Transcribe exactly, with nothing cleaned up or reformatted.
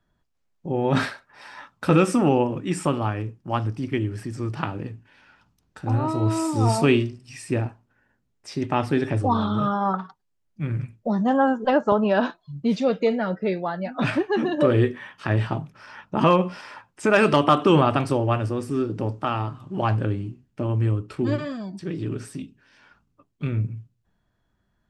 我可能是我一生来玩的第一个游戏就是它嘞，可能那时候我十哦，岁以下，七八岁就开始玩了。哇嗯，哇，那那那个时候你的你就有电脑可以玩了。对，还好。然后现在是 Dota 二嘛，当时我玩的时候是 Dota 一而已，都没有 two 嗯，这个游戏。嗯，